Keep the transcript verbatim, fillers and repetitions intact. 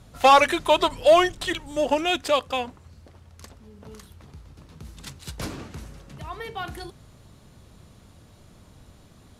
Farkı kodum on kill muhuna çakam. Ama hep arkalı.